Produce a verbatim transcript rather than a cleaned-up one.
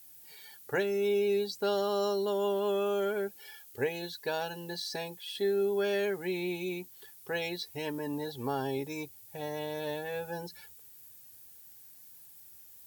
Praise the Lord. Praise God in the sanctuary. Praise him in his mighty heavens.